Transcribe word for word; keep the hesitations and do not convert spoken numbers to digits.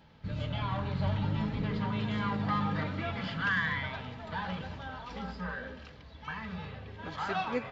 And now he's only two meters away now from the finish line. That is Mister Manny.